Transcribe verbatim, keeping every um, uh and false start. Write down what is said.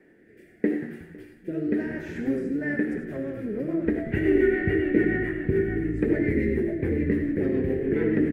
The lash was left on her.